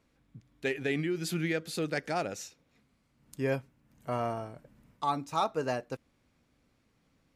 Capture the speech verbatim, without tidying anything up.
They they knew this would be the episode that got us. Yeah. Uh, on top of that, the